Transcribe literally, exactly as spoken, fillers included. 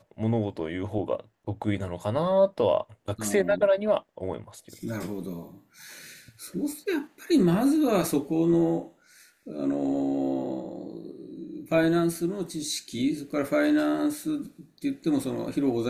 物事を言う方が得意なのかなとは、学生ながらには思いますけど。なるほど。そうするとやっぱりまずはそこの、あのファイナンスの知識、それからファイナンスって言ってもその広くござ